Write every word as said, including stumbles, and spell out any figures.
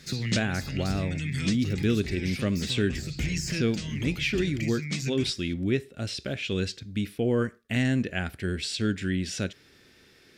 back while rehabilitating from the surgery. So make sure you work closely with a specialist before and after surgery such